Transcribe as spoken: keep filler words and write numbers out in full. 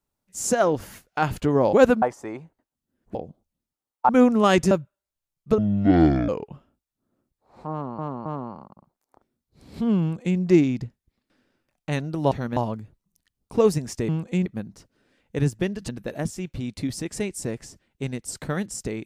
itself, after all. Where the I see. Moonlight below. Hmm. Hmm, indeed. End log. Closing statement. It has been determined that S C P two six eight six, in its current state,